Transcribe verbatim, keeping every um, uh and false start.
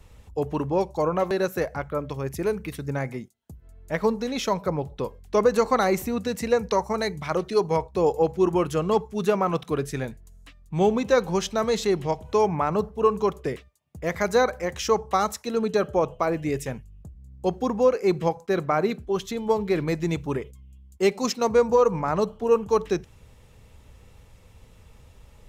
অপূর্ব corona ভাইরাসে আক্রান্ত হয়েছিলেন কিছুদিন আগেই। এখন তিনি শঙ্কামুক্ত। তবে যখন আইসিইউতে ছিলেন তখন এক ভারতীয় ভক্ত অপূর্বর জন্য পূজা মানত করেছিলেন। মৌমিতা ঘোষ নামে সেই ভক্ত মানত পূরণ করতে এক হাজার একশো পাঁচ কিলোমিটার পথ পাড়ি দিয়েছেন। অপূর্বর এই ভক্তের বাড়ি পশ্চিমবঙ্গের মেদিনীপুরে। একুশ নভেম্বর মানত পূরণ করতে